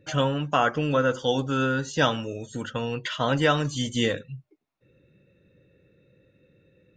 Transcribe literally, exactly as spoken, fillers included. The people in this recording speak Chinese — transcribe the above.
称把中国的投资项目俗称长江基金。